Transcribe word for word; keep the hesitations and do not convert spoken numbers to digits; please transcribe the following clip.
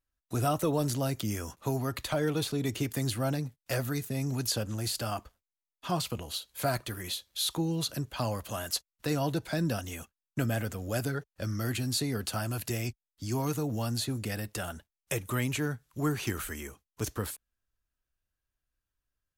Without the ones like you, who work tirelessly to keep things running, everything would suddenly stop. Hospitals, factories, schools, and power plants, they all depend on you. No matter the weather, emergency, or time of day, you're the ones who get it done. At Grainger, we're here for you with prof-